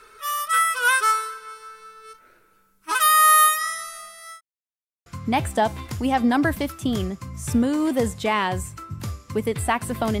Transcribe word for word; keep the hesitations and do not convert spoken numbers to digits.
Next up, we have number fifteen, Smooth as Jazz. With its saxophone